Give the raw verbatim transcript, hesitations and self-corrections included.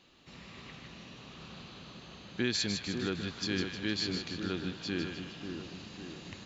Песенки для детей, песенки для детей.